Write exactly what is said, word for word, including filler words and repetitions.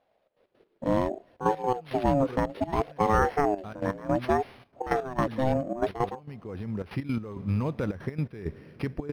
Económico allá en Brasil lo nota la gente. ¿Qué puede